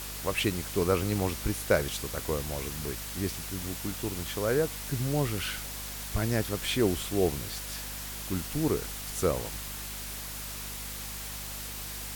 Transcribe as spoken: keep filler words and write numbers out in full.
вообще никто даже не может представить, что такое может быть. Если ты двукультурный человек, ты можешь понять вообще условность культуры в целом.